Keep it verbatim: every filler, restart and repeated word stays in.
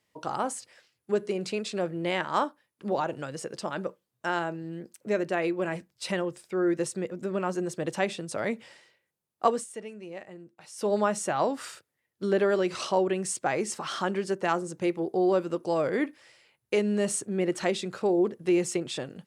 podcast with the intention of now, well, I didn't know this at the time, but um, the other day when I channeled through this, when I was in this meditation, sorry, I was sitting there and I saw myself literally holding space for hundreds of thousands of people all over the globe in this meditation called The Ascension.